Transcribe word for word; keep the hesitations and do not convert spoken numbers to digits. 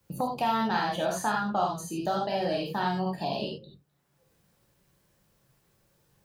福街買咗三磅士多啤梨返屋企